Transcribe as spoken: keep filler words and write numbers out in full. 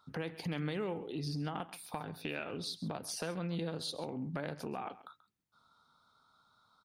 Breckenmeer is not five years, but seven years of bad luck.